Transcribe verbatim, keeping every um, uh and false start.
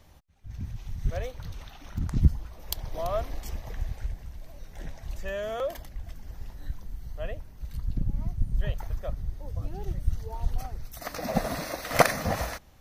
Ready? One, two, ready? Three, let's go.